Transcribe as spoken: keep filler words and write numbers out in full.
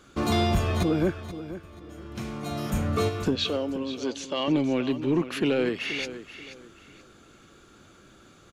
Dann schauen wir uns jetzt an einmal die Burg vielleicht.